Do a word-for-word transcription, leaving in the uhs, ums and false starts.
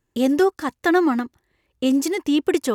എന്തോ കത്തണ മണം. എഞ്ചിന് തീപിടിച്ചോ?